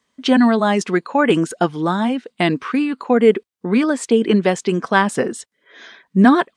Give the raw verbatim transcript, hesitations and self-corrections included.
generalized recordings of live and pre-recorded real estate investing classes, not